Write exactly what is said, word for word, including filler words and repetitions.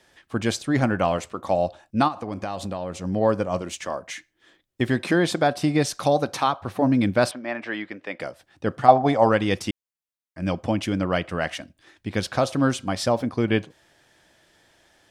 for just three hundred dollars per call, not the one thousand dollars or more that others charge. If you're curious about Tegas, call the top performing investment manager you can think of. They're probably already a Tegas, and they'll point you in the right direction because customers, myself included,